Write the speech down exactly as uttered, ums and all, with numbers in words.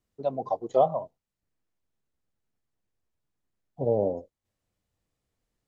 근데 한번 가보자. 어,